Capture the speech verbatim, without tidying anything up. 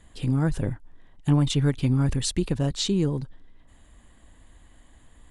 King Arthur, and when she heard King Arthur speak of that shield,